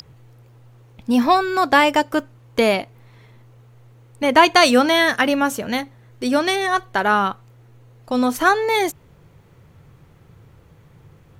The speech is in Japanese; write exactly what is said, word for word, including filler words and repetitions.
日本の大学って、ね、だいたいよねんありますよね。で、よねんあったら、このさんねん